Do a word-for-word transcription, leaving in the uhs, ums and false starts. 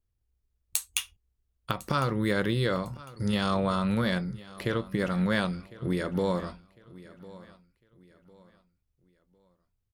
Apar wiye aryo nyawa angwen kelo pyera angwen wiye aboro.